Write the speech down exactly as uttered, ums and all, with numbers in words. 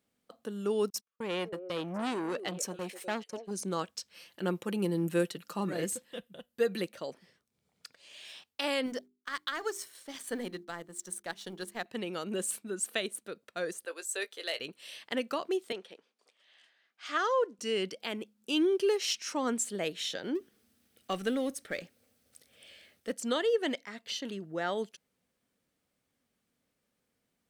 the Lord's Prayer that they knew, and so they felt it was not, and I'm putting in inverted commas, right. biblical. And I, I was fascinated by this discussion just happening on this, this Facebook post that was circulating, and it got me thinking, how did an English translation of the Lord's Prayer that's not even actually well